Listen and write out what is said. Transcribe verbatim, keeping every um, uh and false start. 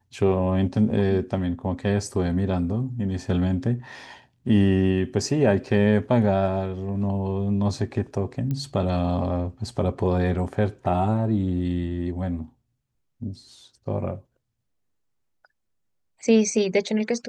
Yo inten- eh, también como que estuve mirando inicialmente y pues sí, hay que pagar unos no sé qué tokens para, pues, para poder ofertar y bueno, es todo raro. Sí, sí, de hecho en el que